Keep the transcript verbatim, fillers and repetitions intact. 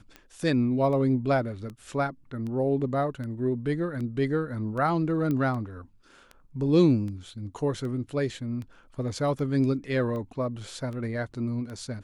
thin, wallowing bladders that flapped and rolled about and grew bigger and bigger and rounder and rounder. Balloons in course of inflation for the South of England Aero Club's Saturday afternoon ascent.